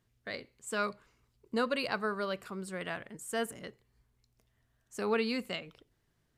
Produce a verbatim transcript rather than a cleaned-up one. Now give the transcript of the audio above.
right? So nobody ever really comes right out and says it. So what do you think?